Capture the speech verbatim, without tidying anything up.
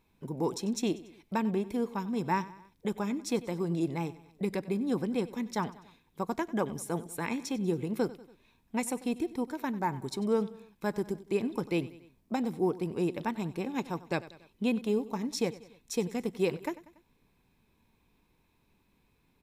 của Bộ Chính trị, Ban Bí thư khóa mười ba được quán triệt tại hội nghị này đề cập đến nhiều vấn đề quan trọng và có tác động rộng rãi trên nhiều lĩnh vực. Ngay sau khi tiếp thu các văn bản của Trung ương và từ thực tiễn của tỉnh, Ban Thường vụ Tỉnh ủy đã ban hành kế hoạch học tập, nghiên cứu quán triệt, triển khai thực hiện các